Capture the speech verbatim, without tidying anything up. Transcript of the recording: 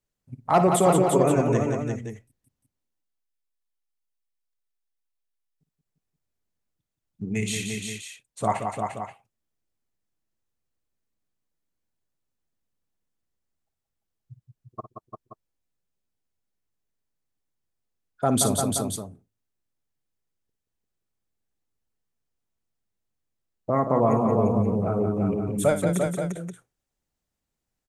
عدد سور القرآن قد ايه؟ ماشي صح صح صح صح. خمسة خمسة. اه طبعا. فجر.